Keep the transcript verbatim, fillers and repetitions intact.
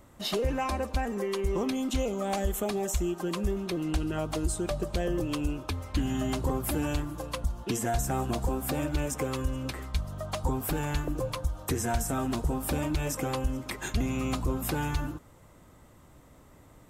shelar palle omin jewa pharmacy benin bumuna bin surta palle confirm iza sama confirm es gang confirm iza sama confirm es gang confirm